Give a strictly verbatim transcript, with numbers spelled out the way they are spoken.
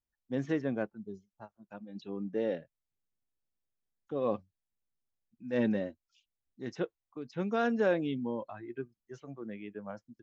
면세점 같은 데서 사- 가면 좋은데, 그, 네네. 예, 저, 그 정관장이 뭐, 아, 이런 여성분에게 이런 말씀